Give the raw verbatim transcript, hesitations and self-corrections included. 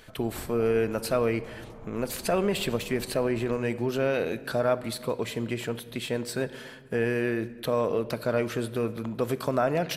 Tu w, na całej, w całym mieście, właściwie w całej Zielonej Górze kara blisko osiemdziesiąt tysięcy, to ta kara już jest do, do wykonania.